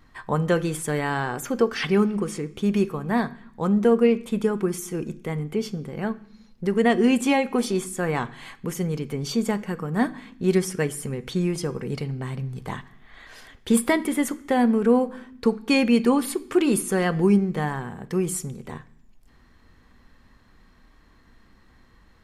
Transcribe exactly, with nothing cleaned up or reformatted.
언덕이 있어야 소도 가려운 곳을 비비거나 언덕을 디뎌볼 수 있다는 뜻인데요. 누구나 의지할 곳이 있어야 무슨 일이든 시작하거나 이룰 수가 있음을 비유적으로 이르는 말입니다. 비슷한 뜻의 속담으로 도깨비도 수풀이 있어야 모인다도 있습니다.